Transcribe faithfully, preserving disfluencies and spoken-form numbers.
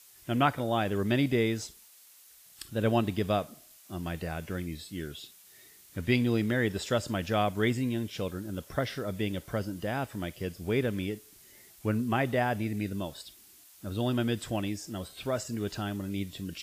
And I'm not going to lie, there were many days that I wanted to give up on my dad during these years. You know, being newly married, the stress of my job, raising young children, and the pressure of being a present dad for my kids weighed on me when my dad needed me the most. I was only in my mid-twenties, and I was thrust into a time when I needed to mature.